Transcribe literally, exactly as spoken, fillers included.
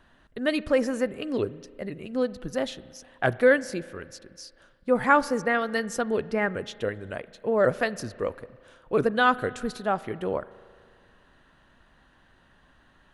In many places in England and in England's possessions, at Guernsey for instance, your house is now and then somewhat damaged during the night, or a fence is broken, or the knocker twisted off your door.